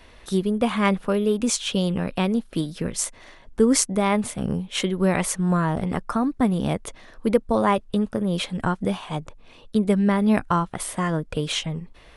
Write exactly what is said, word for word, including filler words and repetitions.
giving the hand for ladies' chain or any figures. Those dancing should wear a smile and accompany it with a polite inclination of the head in the manner of a salutation.